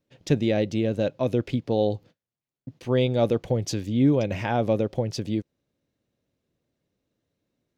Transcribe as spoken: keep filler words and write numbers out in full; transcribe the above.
to the idea that other people bring other points of view and have other points of view